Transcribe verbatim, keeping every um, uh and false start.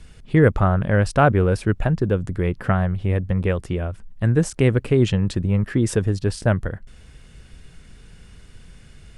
Hereupon Aristobulus repented of the great crime he had been guilty of, and this gave occasion to the increase of his distemper.